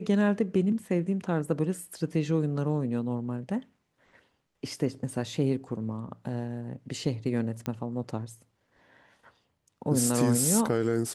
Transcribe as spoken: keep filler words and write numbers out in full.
genelde benim sevdiğim tarzda böyle strateji oyunları oynuyor normalde. İşte mesela şehir kurma, eee, bir şehri yönetme falan o tarz oyunlar Cities oynuyor. Skylines